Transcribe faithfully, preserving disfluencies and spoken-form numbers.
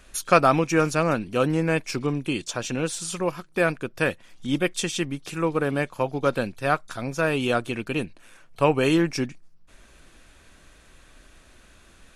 스카 나무주연상은 연인의 죽음 뒤 자신을 스스로 학대한 끝에 이백칠십이 킬로그램의 거구가 된 대학 강사의 이야기를 그린 더 웨일 주...